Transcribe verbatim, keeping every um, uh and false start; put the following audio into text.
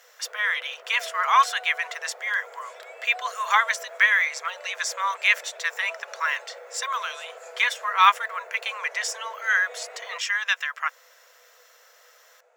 Prosperity. Gifts were also given to the spirit world. People who harvested berries might leave a small gift to thank the plant. Similarly, gifts were offered when picking medicinal herbs to ensure that their pro-